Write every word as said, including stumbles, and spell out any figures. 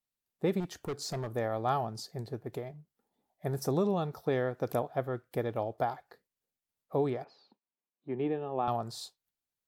They've each put some of their allowance into the game, and it's a little unclear that they'll ever get it all back. Oh yes, you need an allowance